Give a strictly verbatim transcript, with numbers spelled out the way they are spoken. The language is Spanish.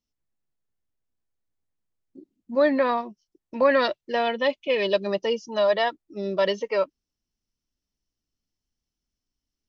Bueno, bueno, la verdad es que lo que me está diciendo ahora mm, parece que